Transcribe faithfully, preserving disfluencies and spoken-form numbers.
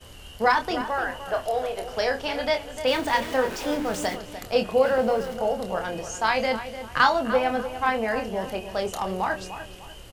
Bradley Byrne, the only declared candidate, stands at thirteen percent. A quarter of those polled were undecided. Alabama's primaries will take place on March